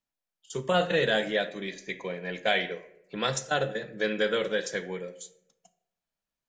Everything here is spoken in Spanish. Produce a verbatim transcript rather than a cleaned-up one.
Su padre era guía turístico en El Cairo y más tarde vendedor de seguros.